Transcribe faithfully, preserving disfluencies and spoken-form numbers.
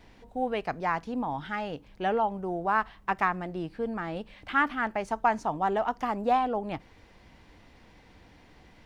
คู่ไปกับยาที่หมอให้แล้วลองดูว่าอาการมันดีขึ้นไหมถ้าทานไปสักวันสองวันแล้วอาการแย่ลงเนี่ย